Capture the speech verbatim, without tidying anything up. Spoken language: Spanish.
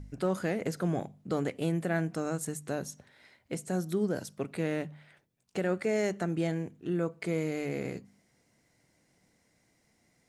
antoje, es como donde entran todas estas, estas dudas, porque creo que también lo que